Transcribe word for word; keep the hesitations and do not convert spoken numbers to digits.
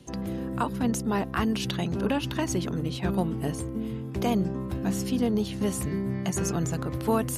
Auch wenn es mal anstrengend oder stressig um dich herum ist. Denn, was viele nicht wissen, es ist unser Geburtstag